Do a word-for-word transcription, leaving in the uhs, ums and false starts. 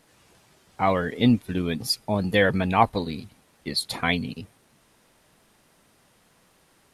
Our influence on their monopoly is tiny.